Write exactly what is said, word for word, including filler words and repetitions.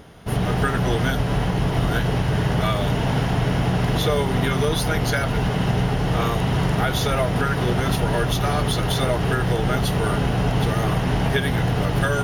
a critical event. Right? Uh, so, you know, those things happen. Um, I've set off critical events for hard stops. I've set off critical events for uh, hitting a, a curb.